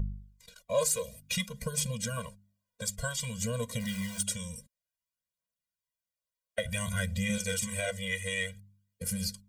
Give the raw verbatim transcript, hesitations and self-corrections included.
Also, keep a personal journal. This personal journal can be used to write down ideas that you have in your head. If it's